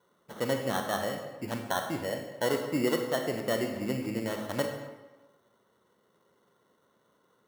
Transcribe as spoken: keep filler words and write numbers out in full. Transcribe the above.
समझ में आता है कि हम साथी हैं और इसकी व्यवस्था के मुताबिक जीवन जीने में समर्थ